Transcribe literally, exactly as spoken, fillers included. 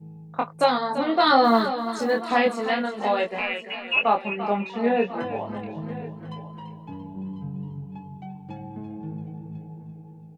각자 혼자 지내 잘 지내는 거에 대한 가 점점 중요해지는 것 같아.